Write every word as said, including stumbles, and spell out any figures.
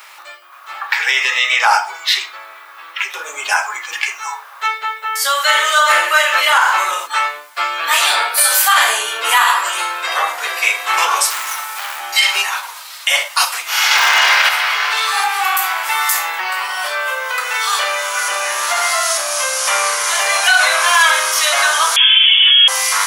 Crede nei miracoli, sì. Credo nei miracoli, perché no? Sono venuto per quel miracolo. Ma io non so fare i miracoli. Proprio perché non lo sai. Il miracolo è aprire.